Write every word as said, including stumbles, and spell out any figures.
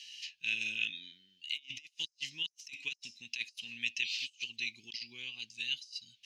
Euh, et défensivement, c'est quoi son contexte? On le mettait plus sur des gros joueurs adverses?